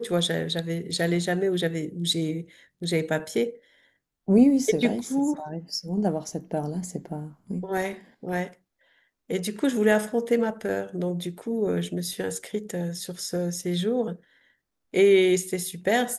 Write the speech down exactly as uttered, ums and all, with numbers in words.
tu vois? J'a j'avais j'allais jamais où j'avais où j'ai où j'avais pas pied Oui, oui, et c'est du vrai, ça coup ça arrive souvent d'avoir cette peur-là, c'est pas oui. ouais, ouais et du coup, je voulais affronter ma peur. Donc du coup, heu, je me suis inscrite, heu, sur ce séjour et c'était super.